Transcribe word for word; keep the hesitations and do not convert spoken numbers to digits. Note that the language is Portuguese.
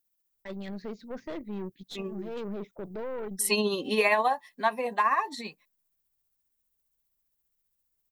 Rainha, não sei se você viu, que tinha um rei, o rei ficou doido. Sim, e ela, na verdade,